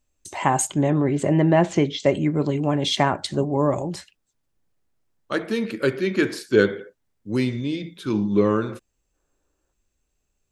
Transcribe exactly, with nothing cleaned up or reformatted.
past memories and the message that you really want to shout to the world? I think I think it's that we need to learn